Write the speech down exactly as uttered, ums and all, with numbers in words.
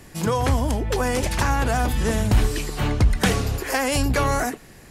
No way out of this. Thank God